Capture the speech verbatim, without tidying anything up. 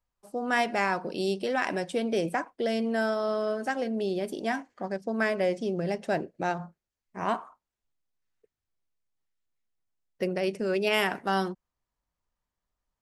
phô mai bào của ý, cái loại mà chuyên để rắc lên uh, rắc lên mì nhá chị nhá. Có cái phô mai đấy thì mới là chuẩn. Vâng. Đó. Từng đấy thứ nha. Vâng.